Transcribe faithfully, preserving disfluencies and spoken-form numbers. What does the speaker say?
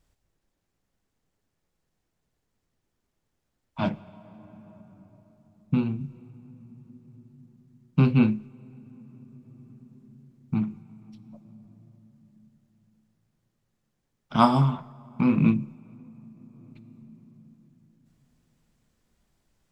はい。うん。うん、うん。うん。ああ、うん、うん。